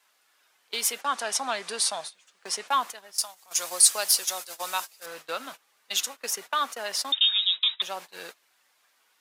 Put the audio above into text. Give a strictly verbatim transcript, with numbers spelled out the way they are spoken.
Et c'est pas intéressant dans les deux sens. Je trouve que c'est pas intéressant quand je reçois ce genre de remarques euh, d'hommes, mais je trouve que c'est pas intéressant ce genre de